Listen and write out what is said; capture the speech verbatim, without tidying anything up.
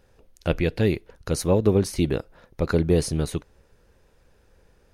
Apie tai, kas valdo valstybę, pakalbėsime su